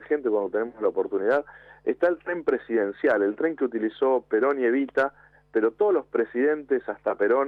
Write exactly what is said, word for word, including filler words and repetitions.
gente cuando tenemos la oportunidad. Está el tren presidencial, el tren que utilizó Perón y Evita, pero todos los presidentes hasta Perón